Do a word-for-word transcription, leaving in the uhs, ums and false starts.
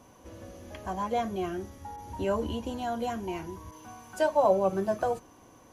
把它晾凉，油一定要晾凉。这会儿我们的豆腐